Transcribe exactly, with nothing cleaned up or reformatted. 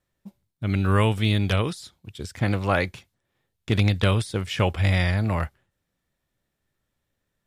a Monrovian dose, which is kind of like getting a dose of Chopin or